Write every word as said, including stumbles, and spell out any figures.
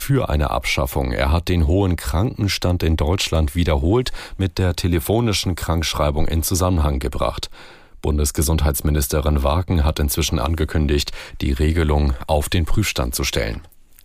für eine Abschaffung. Er hat den hohen Krankenstand in Deutschland wiederholt mit der telefonischen Krankschreibung in Zusammenhang gebracht. Bundesgesundheitsministerin Wagen hat inzwischen angekündigt, die Regelung auf den Prüfstand zu stellen.